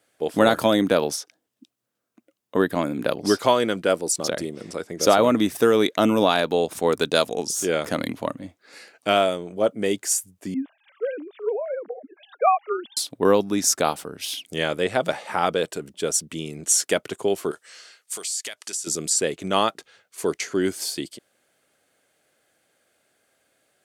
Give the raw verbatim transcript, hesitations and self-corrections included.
before. We're not calling them devils. Or are we calling them devils? We're calling them devils, not Sorry. demons. I think that's So I want to be thoroughly unreliable for the devils yeah. coming for me. Um, what makes the worldly scoffers? Yeah, they have a habit of just being skeptical for for skepticism's sake, not for truth seeking.